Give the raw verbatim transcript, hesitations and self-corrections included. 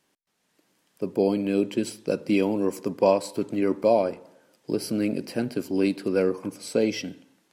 The boy noticed that the owner of the bar stood nearby, listening attentively to their conversation.